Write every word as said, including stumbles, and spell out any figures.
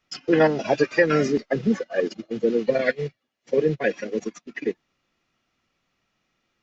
Früher hatte Ken sich ein Hufeisen an seinen Wagen vor den Beifahrersitz geklebt.